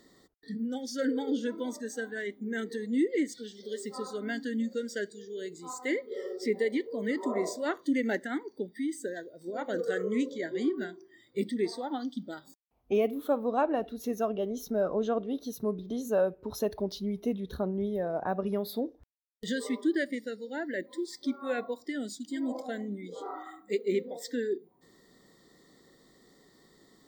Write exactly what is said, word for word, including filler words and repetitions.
Non seulement je pense que ça va être maintenu, et ce que je voudrais c'est que ce soit maintenu comme ça a toujours existé, c'est-à-dire qu'on ait tous les soirs, tous les matins, qu'on puisse avoir un train de nuit qui arrive, et tous les soirs un qui part. Et êtes-vous favorable à tous ces organismes aujourd'hui qui se mobilisent pour cette continuité du train de nuit à Briançon ? Je suis tout à fait favorable à tout ce qui peut apporter un soutien au train de nuit. Et, et parce que